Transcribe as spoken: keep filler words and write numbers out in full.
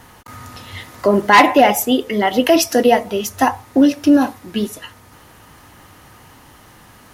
Comparte así la rica historia de esta última villa.